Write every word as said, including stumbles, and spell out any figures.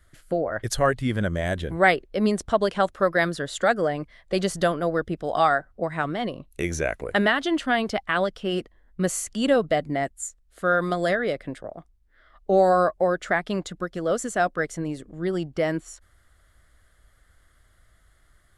for. It's hard to even imagine. Right. It means public health programs are struggling. They just don't know where people are or how many. Exactly. Imagine trying to allocate mosquito bed nets for malaria control or, or tracking tuberculosis outbreaks in these really dense